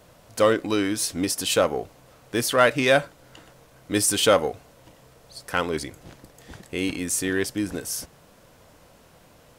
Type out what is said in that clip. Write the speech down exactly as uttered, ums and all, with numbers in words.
don't lose Mister Shovel. This right here, Mister Shovel. Can't lose him. He is serious business.